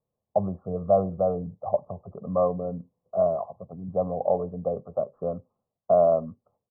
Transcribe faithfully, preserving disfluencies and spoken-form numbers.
obviously a very, very hot topic at the moment, uh, hot topic in general, always in data protection. Um,